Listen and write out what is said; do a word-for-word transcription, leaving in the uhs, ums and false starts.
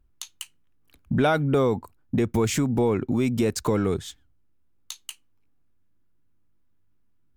Black dog dey pursue ball wey get colours.